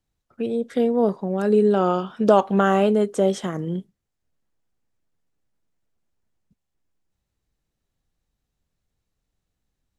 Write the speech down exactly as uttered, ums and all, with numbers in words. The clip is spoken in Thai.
วีเพลงโปรดของวาลินเหรอดอกไม้ในใจฉัน